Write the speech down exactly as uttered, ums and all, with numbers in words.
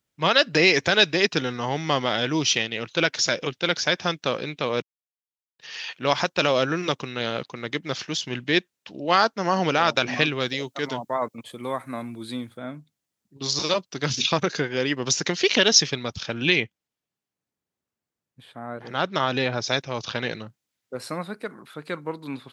ما انا اتضايقت، انا اتضايقت لان هم ما قالوش. يعني قلت لك سا... قلت لك ساعتها انت انت وقال- اللي هو حتى لو قالوا لنا كنا كنا جبنا فلوس من البيت وقعدنا معاهم اه القعده كنا الحلوه دي قعدنا مع وكده. بعض، مش اللي هو احنا منبوذين، فاهم. بالظبط، كانت حركه غريبه. بس كان في كراسي في المدخل ليه؟ مش عارف. احنا قعدنا عليها ساعتها واتخانقنا. بس انا فاكر فاكر برضو ان في